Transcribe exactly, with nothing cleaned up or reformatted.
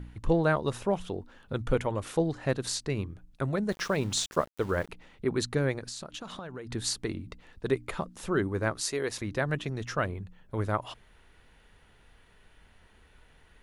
He pulled out the throttle and put on a full head of steam, and when the train struck the wreck, it was going at such a high rate of speed that it cut through without seriously damaging the train and without